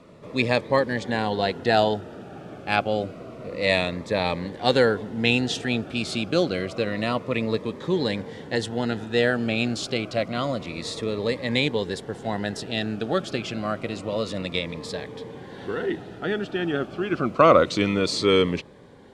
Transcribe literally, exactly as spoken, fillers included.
We have partners now like Dell, Apple, and um, other mainstream P C builders that are now putting liquid cooling as one of their mainstay technologies to enable this performance in the workstation market as well as in the gaming sector. Great. I understand you have three different products in this uh, machine.